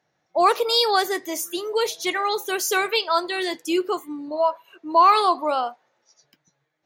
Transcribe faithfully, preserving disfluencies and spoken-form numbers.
Orkney was a distinguished general serving under the Duke of Mar- Marlborough.